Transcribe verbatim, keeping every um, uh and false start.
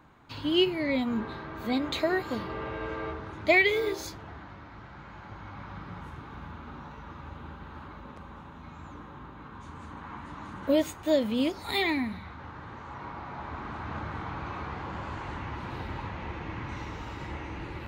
Here in Ventura. There it is. With the V-liner.